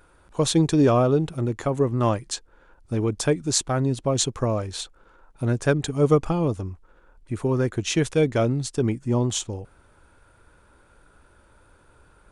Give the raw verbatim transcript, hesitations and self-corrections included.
Crossing to the island under cover of night, they would take the Spaniards by surprise and attempt to overpower them before they could shift their guns to meet the onslaught.